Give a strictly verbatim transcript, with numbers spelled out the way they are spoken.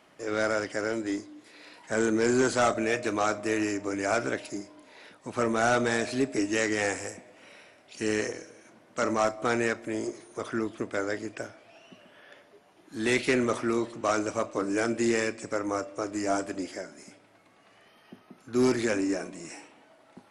वगैरह करन दी हज़रत मिर्ज़ा साहब ने जमात की बुनियाद रखी। वो फरमाया मैं इसलिए भेजा गया है कि परमात्मा ने अपनी मखलूक को पैदा किया, लेकिन मखलूक बाल दफ़ा भुल जाती है तो परमात्मा की याद नहीं करती, दूर चली जाती है।